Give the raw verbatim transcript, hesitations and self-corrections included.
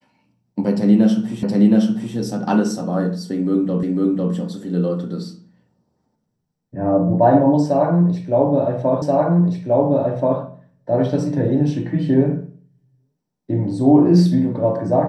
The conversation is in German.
Und bei italienischer Küche, italienischer Küche ist halt alles dabei. Deswegen mögen, glaube ich, mögen, glaube ich, auch so viele Leute das. Ja, wobei man muss sagen, ich glaube einfach, sagen, ich glaube einfach, dadurch, dass italienische Küche eben so ist, wie du gerade gesagt